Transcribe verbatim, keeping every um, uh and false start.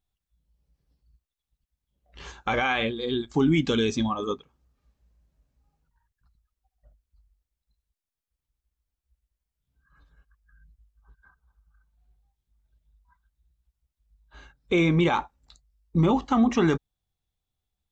Acá el, el fulbito le decimos nosotros. Eh, mira, me gusta mucho el